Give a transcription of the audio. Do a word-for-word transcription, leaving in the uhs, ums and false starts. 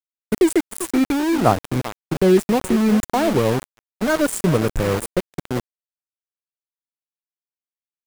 Like there is not in the entire world another similar tale